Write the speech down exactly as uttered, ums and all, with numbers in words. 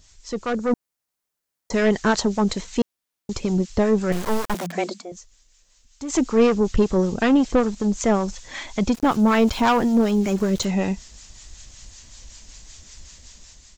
So God removed her in utter want of fear and him with Dover and all other creditors. Disagreeable people who only thought of themselves and did not mind how annoying they were to her.